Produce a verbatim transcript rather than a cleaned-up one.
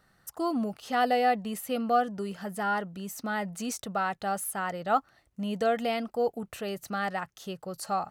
यसको मुख्यालय डिसेम्बर दुई हजार बिसमा जिस्टबाट सारेर नेदरल्यान्डको उट्रेचमा राखिएको छ।